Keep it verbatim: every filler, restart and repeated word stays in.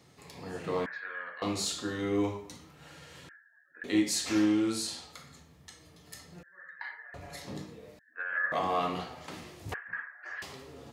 We're going to unscrew eight screws on